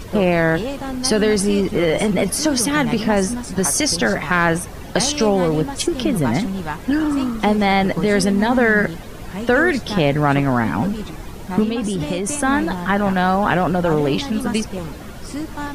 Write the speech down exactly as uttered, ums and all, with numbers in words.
hair. So there's these, uh, and it's so sad because the sister has a stroller with two kids in it, and then there's another third kid running around who may be his son. I don't know. I don't know the relations of these people.